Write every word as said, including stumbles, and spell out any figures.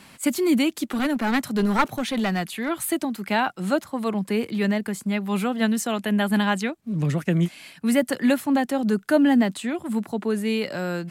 C'est une idée qui pourrait nous permettre de nous rapprocher de la nature. C'est en tout cas votre volonté. Lionel Cossignac, bonjour, bienvenue sur l'antenne d'Airzen Radio. Bonjour Camille. Vous êtes le fondateur de Comme la Nature. Vous proposez euh,